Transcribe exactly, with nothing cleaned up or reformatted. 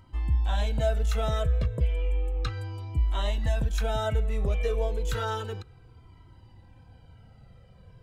I ain't never tried. I ain't never trying to be what they want me trying to be.